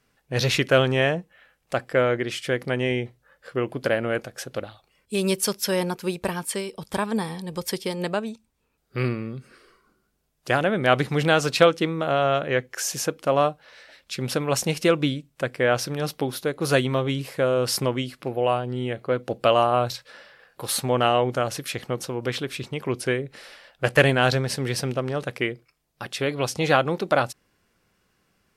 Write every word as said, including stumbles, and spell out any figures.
neřešitelně, tak když člověk na něj chvilku trénuje, tak se to dá. Je něco, co je na tvojí práci otravné, nebo co tě nebaví? Hmm. Já nevím, já bych možná začal tím, jak jsi se ptala, čím jsem vlastně chtěl být, tak já jsem měl spoustu jako zajímavých snových povolání, jako je popelář, kosmonaut a asi všechno, co obešli všichni kluci. Veterináře myslím, že jsem tam měl taky. A člověk vlastně žádnou tu práci